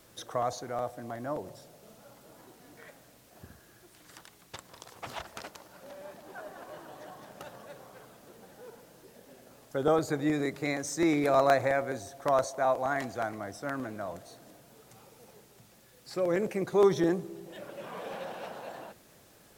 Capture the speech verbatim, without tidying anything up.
Just cross it off in my notes. For those of you that can't see, all I have is crossed out lines on my sermon notes. So in conclusion,